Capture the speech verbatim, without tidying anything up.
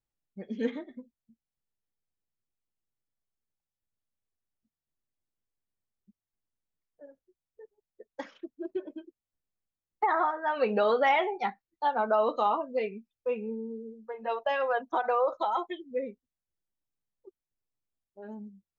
sao sao mình đố dễ thế nhỉ? Sao nó đố khó hơn mình? Mình mình đầu tiên mà nó đố khó hơn mình. Ừ.